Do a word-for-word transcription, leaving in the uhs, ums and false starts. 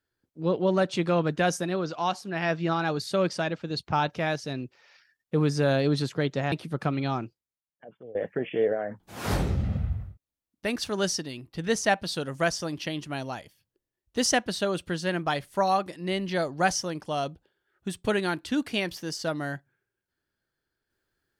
we'll, we'll let you go. But Dustin, it was awesome to have you on. I was so excited for this podcast, and it was uh, it was just great to have. Thank you for coming on. Absolutely. I appreciate it, Ryan. Thanks for listening to this episode of Wrestling Changed My Life. This episode was presented by Frog Ninja Wrestling Club, who's putting on two camps this summer.